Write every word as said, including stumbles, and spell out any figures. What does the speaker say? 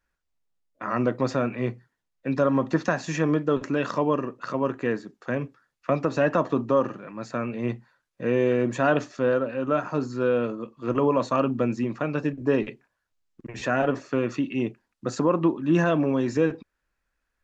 عندك مثلا ايه، انت لما بتفتح السوشيال ميديا وتلاقي خبر خبر كاذب، فاهم؟ فانت بساعتها بتضطر مثلا ايه، إيه مش عارف، آه، لاحظ آه، غلو الاسعار البنزين، فانت تتضايق. مش عارف آه، في ايه. بس برضو ليها مميزات